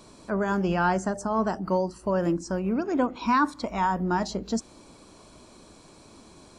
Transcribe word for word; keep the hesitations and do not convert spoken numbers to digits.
around the eyes. That's all that gold foiling. So you really don't have to add much. It just